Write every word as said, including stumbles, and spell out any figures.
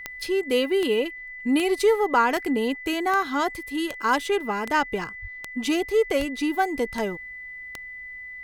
પછી દેવીએ નિર્જીવ બાળકને તેના હાથથી આશીર્વાદ આપ્યા જેથી તે જીવંત થયો.